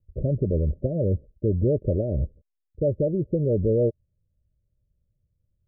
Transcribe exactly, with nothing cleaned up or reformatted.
comfortable and stylish, they're built to last. Plus, every single Burrow